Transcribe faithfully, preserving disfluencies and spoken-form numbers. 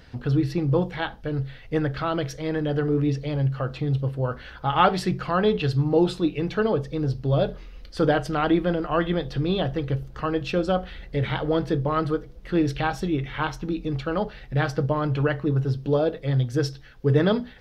because we've seen both happen in the comics and in other movies and in cartoons before. Uh, obviously, Carnage is mostly internal. It's in his blood. So that's not even an argument to me. I think if Carnage shows up, it ha once it bonds with Cletus Kasady, it has to be internal. It has to bond directly with his blood and exist within him.